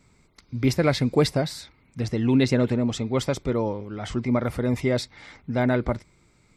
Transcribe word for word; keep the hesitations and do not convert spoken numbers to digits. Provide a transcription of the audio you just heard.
¿Viste las encuestas? Desde el lunes ya no tenemos encuestas, pero las últimas referencias dan al partido